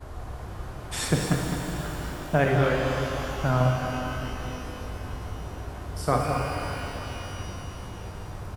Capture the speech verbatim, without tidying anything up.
ايوه ايوه. اه. صح.